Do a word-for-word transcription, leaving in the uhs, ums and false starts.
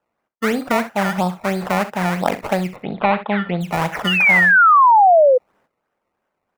小姐放學去咗大圍翠田街公園打乒乓